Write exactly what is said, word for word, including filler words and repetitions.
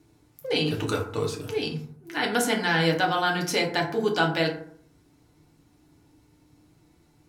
Niin. Ja tukea toisiaan. Niin, näin mä sen näen. Ja tavallaan nyt se, että puhutaan pelkästään